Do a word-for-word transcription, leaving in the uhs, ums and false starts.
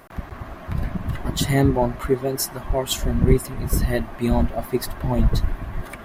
A jambon prevents the horse from raising its head beyond a fixed point.